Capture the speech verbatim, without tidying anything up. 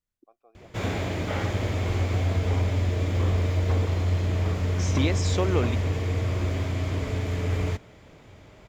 Si es solo... li-